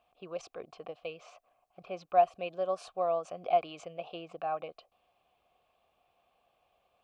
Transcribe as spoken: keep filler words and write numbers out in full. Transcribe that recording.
he whispered to the face, and his breath made little swirls and eddies in the haze about it.